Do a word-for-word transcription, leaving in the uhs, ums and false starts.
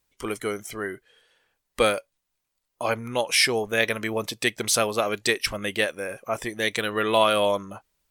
people have gone through, but I'm not sure they're going to be one to dig themselves out of a ditch when they get there. I think they're going to rely on